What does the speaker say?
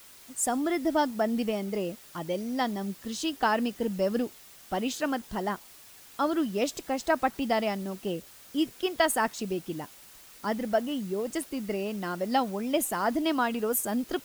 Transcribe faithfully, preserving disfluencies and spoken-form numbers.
ಸಮೃದ್ಧವಾಗ್ ಬಂದಿವೆ ಅಂದ್ರೆ ಅದೆಲ್ಲ ನಮ್ ಕೃಷಿ ಕಾರ್ಮಿಕರ ಬೆವರು, ಪರಿಶ್ರಮದ್ ಫಲ. ಅವ್ರು ಎಷ್ಟ್ ಕಷ್ಟಪಟ್ಟಿದ್ದಾರೆ ಅನ್ನೋಕೆ ಇದ್ಕಿಂತ ಸಾಕ್ಷಿ ಬೇಕಿಲ್ಲ. ಅದ್ರ ಬಗ್ಗೆ ಯೋಚಿಸ್ತಿದ್ರೆ ನಾವೆಲ್ಲ ಒಳ್ಳೆ ಸಾಧನೆ ಮಾಡಿರೋ ಸಂತೃಪ್ತಿ